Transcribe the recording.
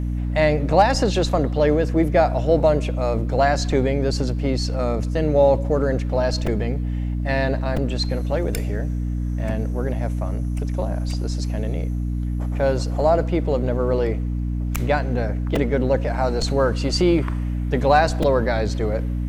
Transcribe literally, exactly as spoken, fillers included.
And glass is just fun to play with. We've got a whole bunch of glass tubing. This is a piece of thin wall quarter inch glass tubing, and I'm just going to play with it here, and we're going to have fun with glass. This is kind of neat because a lot of people have never really gotten to get a good look at how this works. You see the glass blower guys do it,